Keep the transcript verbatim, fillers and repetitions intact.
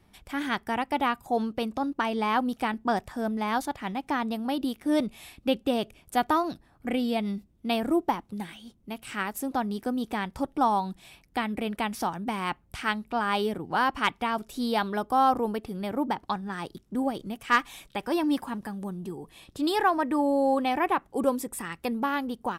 ถ้าหากกรกฎาคมเป็นต้นไปแล้วมีการเปิดเทอมแล้วสถานการณ์ยังไม่ดีขึ้นเด็กๆจะต้องเรียนในรูปแบบไหนนะคะซึ่งตอนนี้ก็มีการทดลองการเรียนการสอนแบบทางไกลหรือว่าผ่านดาวเทียมแล้วก็รวมไปถึงในรูปแบบออนไลน์อีกด้วยนะคะแต่ก็ยังมีความกังวลอยู่ทีนี้เรามาดูในระดับอุดมศึกษากันบ้างดีกว่า